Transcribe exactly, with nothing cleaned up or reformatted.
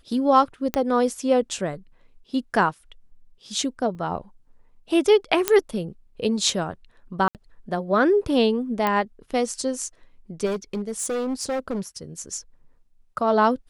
He walked with a noisier tread. He coughed. He shook a bow. He did everything, in short, but the one thing that Festus did in the same circumstances: call out